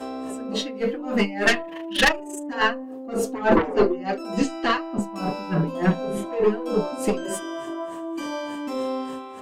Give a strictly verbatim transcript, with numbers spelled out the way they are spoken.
essa Bichevia Primavera já está com as portas abertas, está com as portas abertas, esperando vocês